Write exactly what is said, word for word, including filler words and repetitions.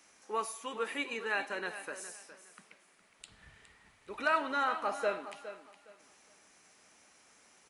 وَالصُّبْحِ إِذَا تَنَفَّسَ. Donc là on a un qasam.